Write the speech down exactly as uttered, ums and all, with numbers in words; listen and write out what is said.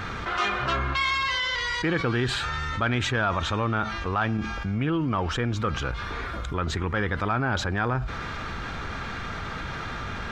Pere Calders va néixer a Barcelona l'any mil nou-cents dotze. L'Enciclopèdia Catalana assenyala